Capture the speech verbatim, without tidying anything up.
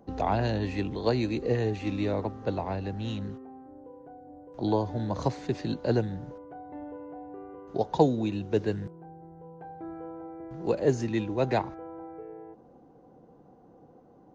عاجل غير آجل يا رب العالمين. اللهم خفف الألم وقوي البدن وأزل الوجع